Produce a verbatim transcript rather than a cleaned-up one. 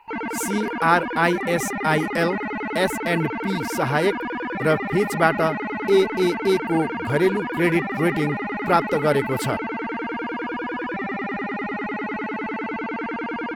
CRISIL, S and P सहायक र फिचबाट एएएको घरेलु क्रेडिट रेटिङ प्राप्त गरेको छ।